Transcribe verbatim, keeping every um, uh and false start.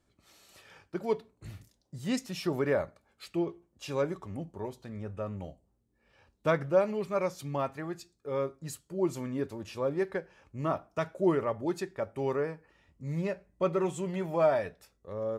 Так вот, есть еще вариант, что человеку ну просто не дано. Тогда нужно рассматривать э, использование этого человека на такой работе, которая не подразумевает э,